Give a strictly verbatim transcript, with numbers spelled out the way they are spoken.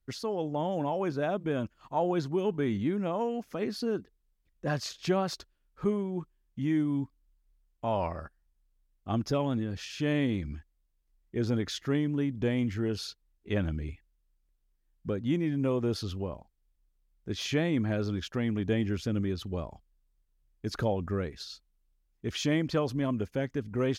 You're so alone, always have been, always will be. You know, face it. That's just who you are. I'm telling you, shame is an extremely dangerous enemy. But you need to know this as well, that shame has an extremely dangerous enemy as well. It's called grace. If shame tells me I'm defective, grace